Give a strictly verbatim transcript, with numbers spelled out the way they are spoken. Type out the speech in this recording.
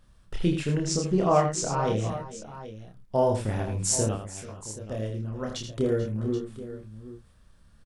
Patroness of the arts I am, all for having set up a bed in a wretched garret and roof.